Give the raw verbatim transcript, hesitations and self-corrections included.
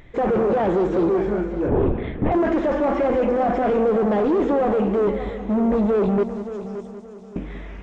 Ça veut me gaz ici. Même que ça soit fait avec de la farine de maïs ou avec de meilleur.